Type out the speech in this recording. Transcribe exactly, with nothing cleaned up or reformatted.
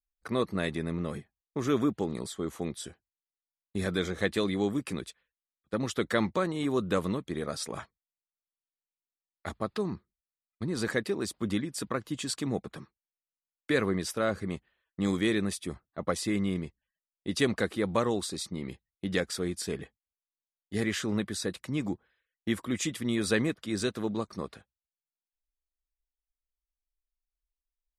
Кнот, найденный мной, уже выполнил свою функцию. Я даже хотел его выкинуть, потому что компания его давно переросла. А потом мне захотелось поделиться практическим опытом. Первыми страхами, неуверенностью, опасениями и тем, как я боролся с ними, идя к своей цели. Я решил написать книгу и включить в нее заметки из этого блокнота.